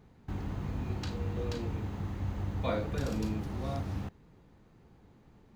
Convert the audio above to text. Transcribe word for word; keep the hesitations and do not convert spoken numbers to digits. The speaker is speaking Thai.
ปล่อยเขาไปเถอะมึงว่า